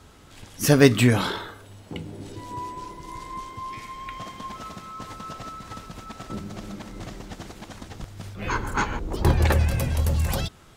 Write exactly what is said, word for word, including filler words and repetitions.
Ça va être dur.